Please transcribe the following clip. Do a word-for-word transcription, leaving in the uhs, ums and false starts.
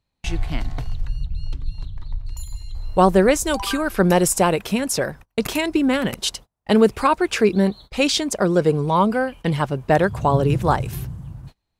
you can. While there is no cure for metastatic cancer, it can be managed. And with proper treatment, patients are living longer and have a better quality of life.